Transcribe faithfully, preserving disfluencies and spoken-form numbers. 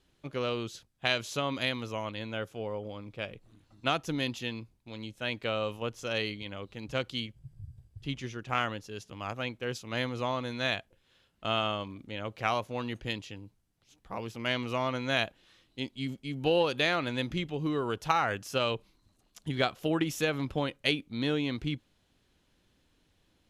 of those have some Amazon in their four oh one K. Not to mention, when you think of, let's say, you know, Kentucky Teachers Retirement System, I think there's some Amazon in that. Um, you know, California pension, probably some Amazon in that. You, you boil it down, and then people who are retired. So you've got forty-seven point eight million people